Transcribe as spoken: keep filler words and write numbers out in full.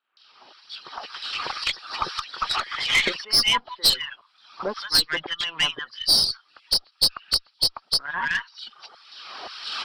Example two. Let's write the domain of this. Graph